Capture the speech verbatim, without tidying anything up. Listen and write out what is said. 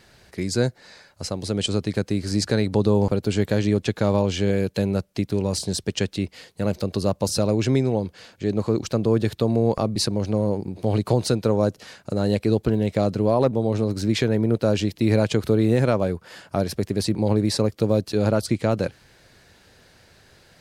kríze. A samozrejme, čo sa týka tých získaných bodov, pretože každý očakával, že ten titul vlastne spečatí nielen v tomto zápase, ale už v minulom. Že jednoducho už tam dojde k tomu, aby sa možno mohli koncentrovať na nejaké doplnenie kádru, alebo možno k zvýšenej minutáži tých hráčov, ktorí nehrávajú. A respektíve si mohli vyselektovať hráčsky káder.